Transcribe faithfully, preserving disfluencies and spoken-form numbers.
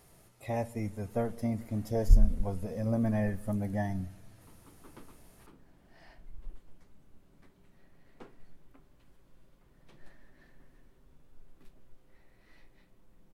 Kathy, the thirteenth contestant, was eliminated from the game.